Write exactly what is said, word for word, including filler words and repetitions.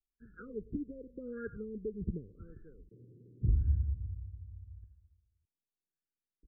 I was two voted barge, and I'm big and small. Okay.